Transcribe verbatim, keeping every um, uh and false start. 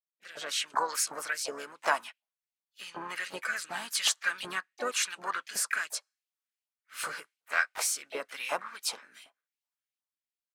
— дрожащим голосом возразила ему Таня. «И наверняка знаете, что меня точно будут искать. Вы так к себе требовательны».